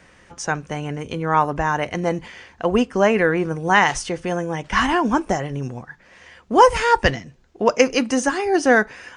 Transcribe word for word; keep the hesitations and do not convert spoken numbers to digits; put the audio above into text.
something and, and you're all about it. And then a week later, even less, you're feeling like, God, I don't want that anymore. What's happening? Well, if, if desires are,